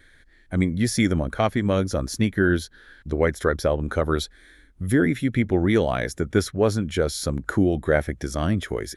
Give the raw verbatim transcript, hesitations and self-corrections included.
I mean, you see them on coffee mugs, on sneakers, the White Stripes album covers. Very few people realize that this wasn't just some cool graphic design choice.